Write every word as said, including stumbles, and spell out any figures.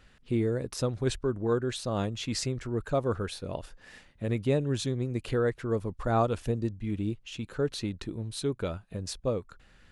Here, at some whispered word or sign, she seemed to recover herself, and again resuming the character of a proud, offended beauty, she curtsied to Umsuka and spoke.